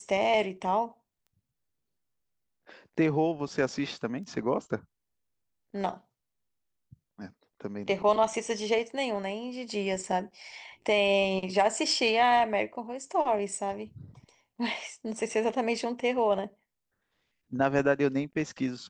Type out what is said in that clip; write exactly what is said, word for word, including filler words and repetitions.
mistério e tal. Terror você assiste também? Você gosta? Não. É, também não. Terror não assisto de jeito nenhum, nem de dia, sabe? Tem... Já assisti a American Horror Story, sabe? Mas não sei se é exatamente um terror, né? Na verdade, eu nem pesquiso